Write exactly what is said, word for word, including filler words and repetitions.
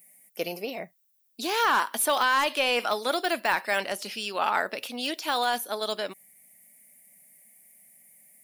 getting to be here. Yeah. So I gave a little bit of background as to who you are, but can you tell us a little bit more